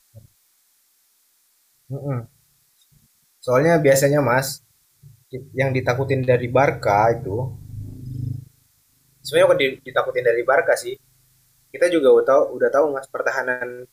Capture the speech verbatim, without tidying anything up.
Mm-mm. Soalnya biasanya Mas, yang ditakutin dari Barca itu, sebenarnya bukan di- ditakutin dari Barca sih. Kita juga udah tahu, udah tahu Mas pertahanan